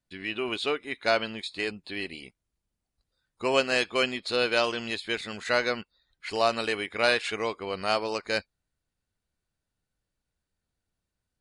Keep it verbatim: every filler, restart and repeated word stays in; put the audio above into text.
ввиду высоких каменных стен Твери. Кованая конница вялым неспешным шагом шла на левый край широкого наволока.